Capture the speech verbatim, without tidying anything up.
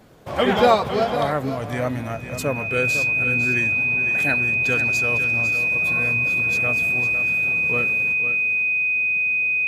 Good job. I have no idea. I mean, I, I tried my best. I didn't really, I can't really judge myself. You know, it's up to them. That's what the scouts are for. But.